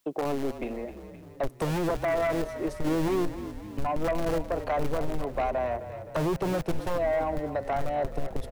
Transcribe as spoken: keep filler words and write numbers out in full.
Alcohol भी P लिया। अब तुम ही बताओ यार, इस, इस ये भी मामला मेरे ऊपर कागज नहीं हो पा रहा है, तभी तो मैं तुमसे आया हूँ बताने यार तुम कुछ